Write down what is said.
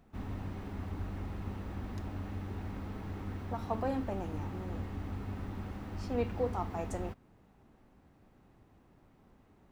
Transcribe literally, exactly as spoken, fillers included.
แล้วเขาก็ยังเป็นอย่างนั้นชีวิตกูต่อไปจะมี